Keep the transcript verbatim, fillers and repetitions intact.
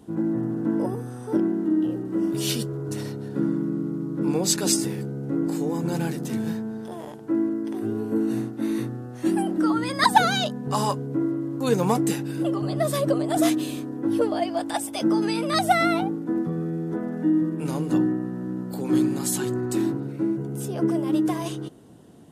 ひってもしかして怖がられてる？ごめんなさい。あ、上野待って。ごめんなさいごめんなさい。弱い私でごめんなさい。なんだごめんなさいって。強くなりたい。